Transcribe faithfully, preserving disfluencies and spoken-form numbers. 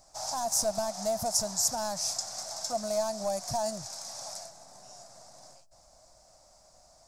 That's a magnificent smash from Liang Weikeng.